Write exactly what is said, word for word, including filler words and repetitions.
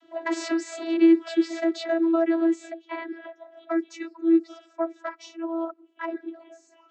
associated to such a modulus M, or two groups for fractional ideals.